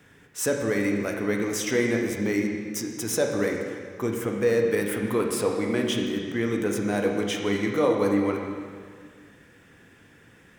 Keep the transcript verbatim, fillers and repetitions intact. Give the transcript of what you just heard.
Separating, like a regular strainer is made to, to separate good from bad, bad from good. So we mentioned it really doesn't matter which way you go, whether you want to